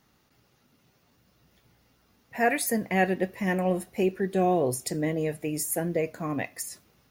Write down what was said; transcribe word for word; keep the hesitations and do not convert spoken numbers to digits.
Patterson added a panel of paper dolls to many of these Sunday comics.